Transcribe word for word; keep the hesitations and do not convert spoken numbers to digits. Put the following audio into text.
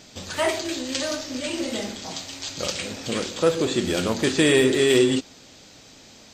Presque, je dirais aussi bien que les habitants. Presque aussi bien. Donc c'est